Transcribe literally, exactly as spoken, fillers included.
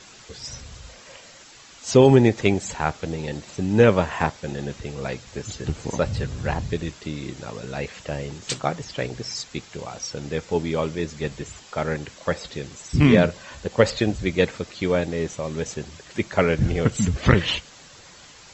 So many things happening, and it's never happened anything like this in such a rapidity in our lifetime. So God is trying to speak to us, and therefore we always get these current questions. Hmm. We are, the questions we get for Q and A is always in the current news. Fresh.